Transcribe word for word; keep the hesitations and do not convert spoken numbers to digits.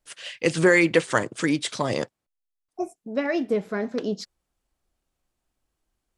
it's very different for each client? It's very different for each